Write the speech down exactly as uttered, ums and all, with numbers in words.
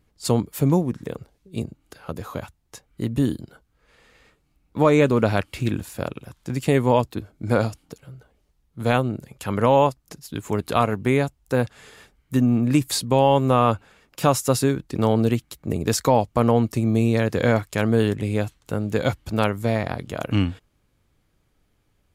som förmodligen inte hade skett i byn. Vad är då det här tillfället? Det kan ju vara att du möter en vän, en kamrat, du får ett arbete, din livsbana kastas ut i någon riktning. Det skapar någonting mer, det ökar möjligheten, det öppnar vägar. Mm.